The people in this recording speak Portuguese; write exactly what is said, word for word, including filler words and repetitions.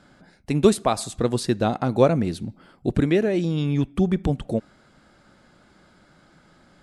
Tem dois passos para você dar agora mesmo. O primeiro é em youtube ponto com.